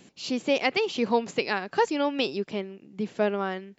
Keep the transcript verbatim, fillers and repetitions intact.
she say I think she homesick ah cause you know maid you can different one